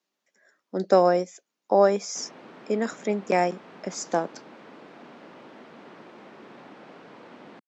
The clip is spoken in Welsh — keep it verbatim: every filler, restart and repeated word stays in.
Ond oedd, oes, un o'ch ffrindiau, ystod.